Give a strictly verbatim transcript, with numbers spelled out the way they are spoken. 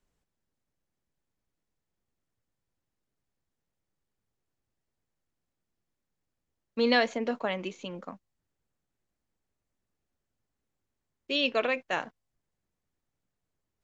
mil novecientos cuarenta y cinco. Sí, correcta.